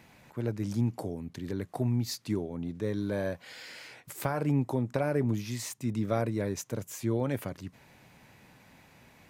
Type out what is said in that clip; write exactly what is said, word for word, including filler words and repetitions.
quella degli incontri, delle commistioni, del far incontrare musicisti di varia estrazione, fargli